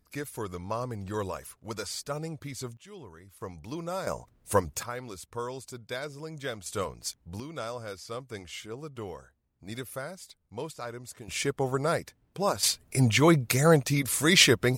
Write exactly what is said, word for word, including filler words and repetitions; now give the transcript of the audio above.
Gift for the mom in your life with a stunning piece of jewelry from Blue Nile. From timeless pearls to dazzling gemstones, Blue Nile has something she'll adore. Need it fast? Most items can ship overnight. Plus, enjoy guaranteed free shipping